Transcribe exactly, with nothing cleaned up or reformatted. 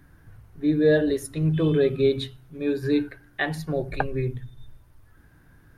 We were listening to reggae music and smoking weed.